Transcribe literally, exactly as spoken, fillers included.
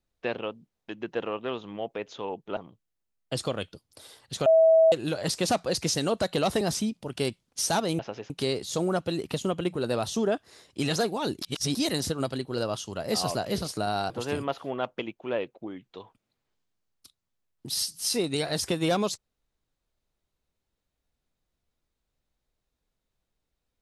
terror, de, de terror de los mopeds o plasmo. Es correcto. Es correcto. Es que, esa, es que se nota que lo hacen así porque saben que, son una peli que es una película de basura y les da igual. Si quieren ser una película de basura. Esa, ah, es, la, okay. esa es la... Entonces cuestión. Es más como una película de culto. Sí, es que digamos...